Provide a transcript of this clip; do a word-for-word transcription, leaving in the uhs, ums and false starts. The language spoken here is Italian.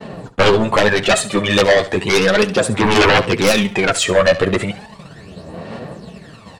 Però comunque avete già sentito mille volte che avrete già sentito mille volte che è l'integrazione per definizione